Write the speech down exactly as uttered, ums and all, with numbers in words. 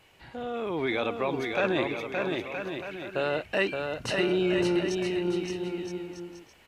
Oh, we got a bronze oh, penny. Penny, penny, penny. Uh, eighteen. Uh, eighteen.